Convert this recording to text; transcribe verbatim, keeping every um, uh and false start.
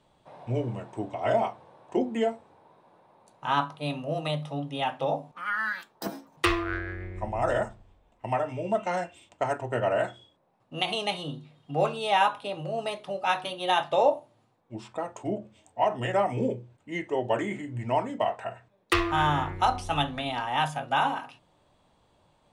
मुंह में थूकाया, थूक दिया। आपके मुंह में थूक दिया तो? हमारे हमारे मुंह में काहे काहे थूकेगा रे? नहीं नहीं, बोलिए आपके मुंह में थूक आके गिरा तो? उसका थूक और मेरा मुंह, ये तो बड़ी ही घिनौनी बात है। हाँ, अब समझ में आया सरदार।